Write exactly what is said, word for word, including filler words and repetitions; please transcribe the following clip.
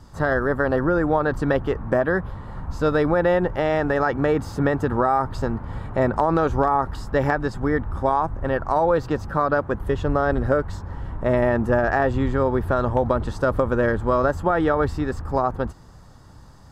entire river, and they really wanted to make it better. So they went in and they like made cemented rocks, and and on those rocks they have this weird cloth, and it always gets caught up with fishing line and hooks. And uh, as usual, we found a whole bunch of stuff over there as well. That's why you always see this cloth.